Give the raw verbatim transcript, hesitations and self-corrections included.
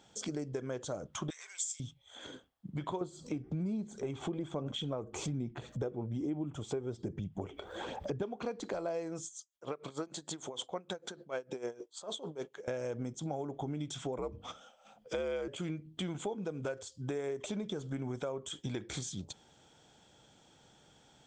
escalate the matter to the M E C because it needs a fully functional clinic that will be able to service the people. A Democratic Alliance representative was contacted by the Sasolburg uh, Metsimaholo Community Forum uh, to, in, to inform them that the clinic has been without electricity.